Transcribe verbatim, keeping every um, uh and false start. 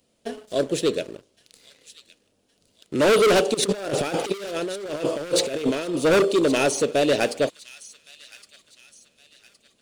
और कुछ नहीं करना। नौ जुल्हज की सुबह अरफात के लिए रवाना हुआ, वहां पहुंचकर इमाम जोहर की नमाज से पहले हज का